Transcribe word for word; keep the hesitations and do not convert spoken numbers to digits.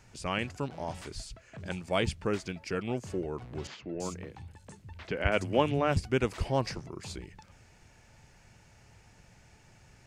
resigned from office, and Vice President General Ford was sworn in. To add one last bit of controversy,